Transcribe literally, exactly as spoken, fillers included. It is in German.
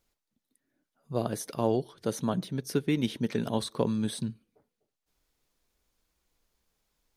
Wahr ist auch, dass manche mit zu wenig Mitteln auskommen müssen.